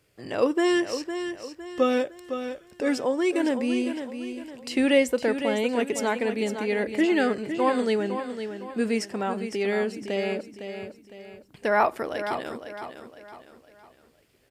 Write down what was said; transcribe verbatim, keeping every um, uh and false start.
know this, know this but but there's only gonna, there's be, only gonna be two days that they're playing. That like it's not gonna like be in theater because you know normally when normally when movies come out movies in theaters, out in theaters they they they're out for like you know like you know.